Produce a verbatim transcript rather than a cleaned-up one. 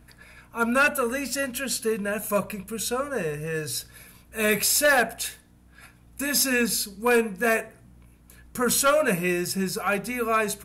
I'm not the least interested in that fucking persona of his. Except, this is when that persona of his, his idealized